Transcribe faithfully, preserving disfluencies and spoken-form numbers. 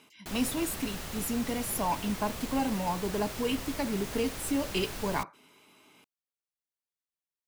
Nei suoi scritti si interessò in particolar modo della poetica di Lucrezio e Orazio.